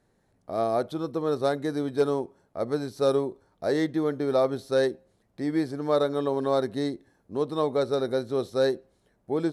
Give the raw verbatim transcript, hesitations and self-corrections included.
అత్యున్నతమైన సాంకేతిక విద్యను అభ్యసిస్తారు. ఐఐటి వంటివి లాభిస్తాయి. టీవీ సినిమా రంగంలో ఉన్నవారికి నూతన అవకాశాలు కలిసి వస్తాయి. పోలీసు